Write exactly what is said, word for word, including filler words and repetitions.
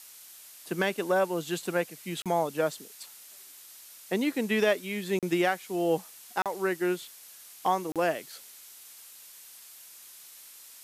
to make it level is just to make a few small adjustments. And you can do that using the actual outriggers on the legs.